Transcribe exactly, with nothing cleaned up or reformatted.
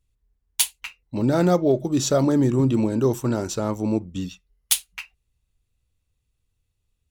munaana bw'okubisaamu emirundi mwenda ofuna nsanvu mu bbiri.